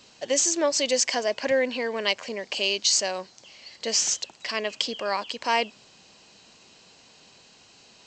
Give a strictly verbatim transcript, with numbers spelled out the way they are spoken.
This is mostly just because I put her in here when I clean her cage, so just kind of keep her occupied.